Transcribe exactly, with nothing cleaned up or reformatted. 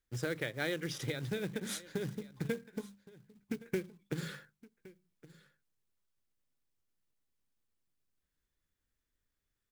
It's okay. I understand.